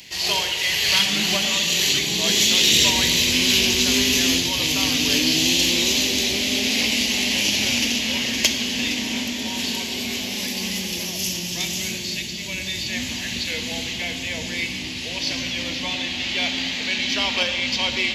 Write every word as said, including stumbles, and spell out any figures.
While we go, Neil Reed also in here as well in the, uh, the mini jumper E-Type E.